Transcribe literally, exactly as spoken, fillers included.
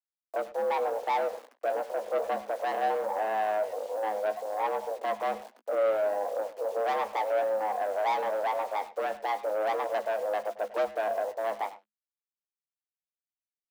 Es fundamental que en estos tiempos que corren eh, nos defendamos un poco eh, y vivamos también el verano, vivamos las fiestas y vivamos lo que, lo que se cueste en todo caso.